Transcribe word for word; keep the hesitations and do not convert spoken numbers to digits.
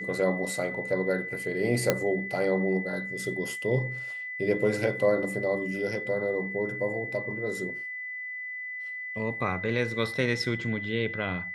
quiser almoçar em qualquer lugar de preferência, voltar em algum lugar que você gostou, e depois retorna no final do dia, retorna ao aeroporto para voltar para o Brasil. Opa, beleza, gostei desse último dia aí para